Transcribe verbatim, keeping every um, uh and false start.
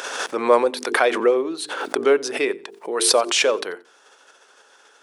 The moment the kite rose, the birds hid or sought shelter.